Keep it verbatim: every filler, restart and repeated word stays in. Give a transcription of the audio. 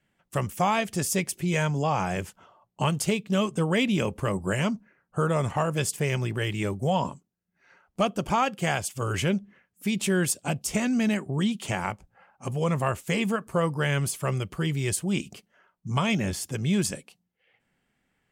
from five to six p.m. live on Take Note, the radio program, heard on Harvest Family Radio Guam. But the podcast version features a ten-minute recap of one of our favorite programs from the previous week, minus the music.